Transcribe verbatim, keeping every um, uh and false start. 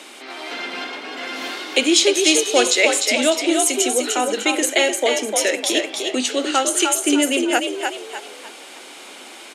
In addition to these projects, the European city will have the biggest airport in Turkey, which will have sixty million passengers.